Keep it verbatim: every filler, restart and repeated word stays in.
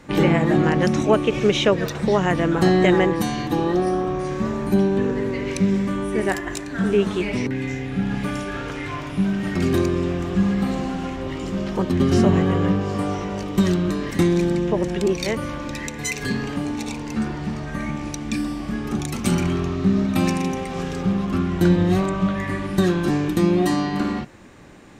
هذا مع لا تخوا كيتمشاو بالتخوا هذا مع الثمن لا ليكيت ونقصو هذا فوق البنيتات